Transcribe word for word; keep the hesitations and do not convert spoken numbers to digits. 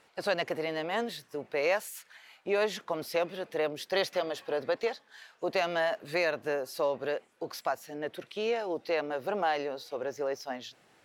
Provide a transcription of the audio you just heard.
Eu sou Ana Catarina Mendes, do P S, e hoje, como sempre, teremos três temas para debater. O tema verde sobre o que se passa na Turquia, o tema vermelho sobre as eleições